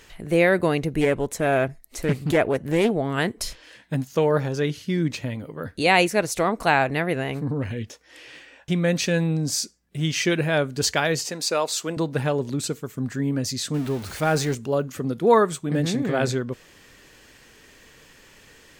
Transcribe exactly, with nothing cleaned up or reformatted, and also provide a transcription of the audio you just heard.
they're going to be able to to get what they want. And Thor has a huge hangover. Yeah, he's got a storm cloud and everything. Right. He mentions he should have disguised himself, swindled the hell of Lucifer from Dream as he swindled Kvasir's blood from the dwarves. We mm-hmm. mentioned Kvasir before.